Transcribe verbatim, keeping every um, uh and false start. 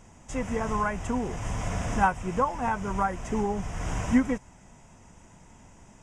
See if you have the right tool. Now, if you don't have the right tool, you can